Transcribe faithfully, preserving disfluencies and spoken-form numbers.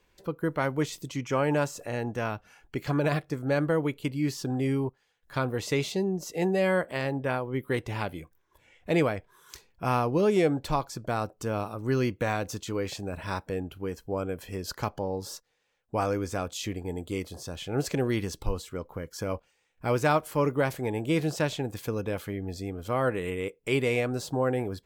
Facebook group. I wish that you join us and uh, become an active member. We could use some new conversations in there, and uh, it would be great to have you. Anyway, uh, William talks about uh, a really bad situation that happened with one of his couples while he was out shooting an engagement session. I'm just going to read his post real quick. So I was out photographing an engagement session at the Philadelphia Museum of Art at eight a.m. this morning. It was